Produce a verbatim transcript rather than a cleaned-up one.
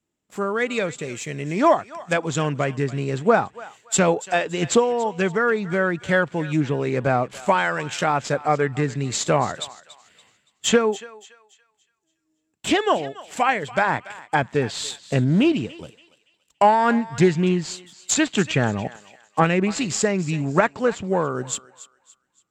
for a radio station in New York that was owned by Disney as well. So uh, it's all, they're very, very careful usually about firing shots at other Disney stars. So Kimmel fires back at this immediately on Disney's sister channel on A B C, saying the reckless words